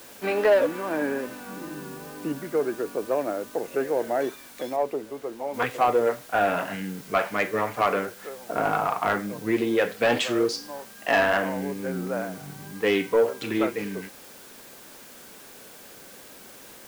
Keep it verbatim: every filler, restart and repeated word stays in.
È tipico di questa zona, prosegue ormai, è noto in tutto il mondo. My father uh, and like my grandfather uh, are really adventurous, and they both live in